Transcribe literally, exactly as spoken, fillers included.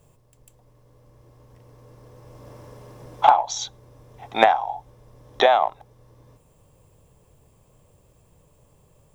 House. Now. Down.